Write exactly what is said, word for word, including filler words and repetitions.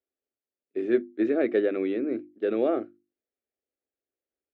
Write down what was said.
Ese, ese marica ya no viene, ya no va.